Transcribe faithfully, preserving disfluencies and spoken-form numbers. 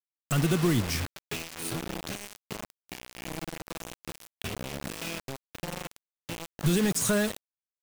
Under the bridge. Deuxième extrait,